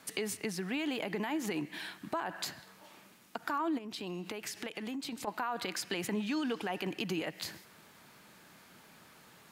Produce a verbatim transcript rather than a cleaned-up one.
is, is really agonizing. But a cow lynching takes place, lynching for cow takes place, and you look like an idiot.